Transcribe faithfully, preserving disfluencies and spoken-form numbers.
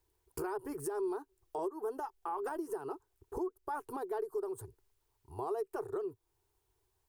Traffic जाममा अरूभन्दा अगाडि जान फुटपाथमा गाडी कुदाउँछन्। मलाई त रन